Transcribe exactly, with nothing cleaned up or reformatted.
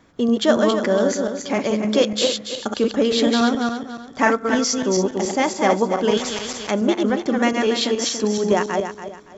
Injured workers can engage occupational therapists to assess their workplace and make recommendations to their